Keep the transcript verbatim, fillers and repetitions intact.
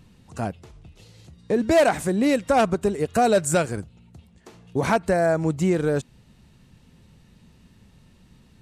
قال البارح في الليل تهبط الإقالة زغرد، وحتى مدير